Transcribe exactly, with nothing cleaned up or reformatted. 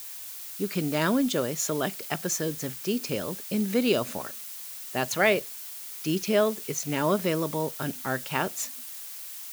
You can now enjoy select episodes of Detailed in video form. That's right, Detailed is now available on ARCAT's